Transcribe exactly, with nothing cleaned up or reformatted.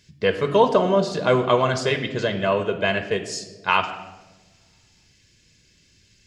difficult almost, I, I want to say, because I know the benefits after